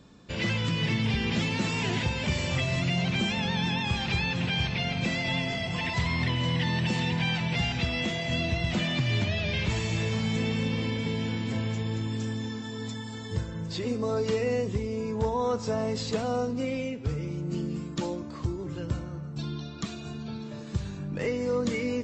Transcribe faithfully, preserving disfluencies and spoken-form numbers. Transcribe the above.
寂寞夜里我在想你，为你我哭了，没有你